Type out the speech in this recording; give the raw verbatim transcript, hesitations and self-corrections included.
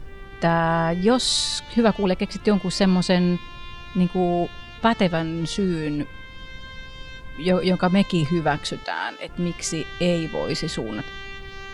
jos hyvä kuulija keksit jonkun semmoisen niin kuin pätevän syyn, jonka mekin hyväksytään, että miksi ei voisi suunnata